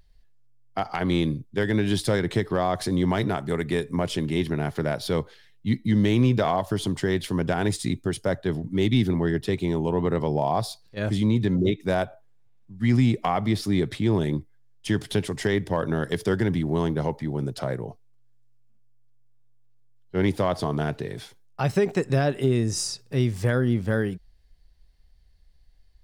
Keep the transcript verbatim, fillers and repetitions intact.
I mean, they're going to just tell you to kick rocks, and you might not be able to get much engagement after that. So you, you may need to offer some trades from a dynasty perspective, maybe even where you're taking a little bit of a loss, because yeah. you need to make that really obviously appealing to your potential trade partner if they're going to be willing to help you win the title. So any thoughts on that, Dave? I think that that is a very, very